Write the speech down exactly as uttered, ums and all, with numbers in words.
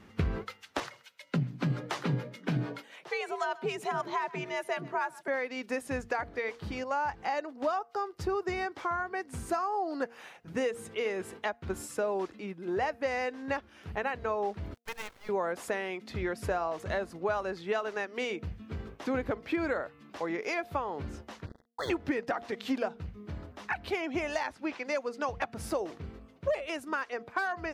Love, peace, health, happiness, and prosperity. This is Doctor Akilah, and welcome to the Empowerment Zone. This is episode eleven, and I know many of you are saying to yourselves, as well as yelling at me through the computer or your earphones, where you been, Doctor Akilah? I came here last week and there was no episode. Where is my Empowerment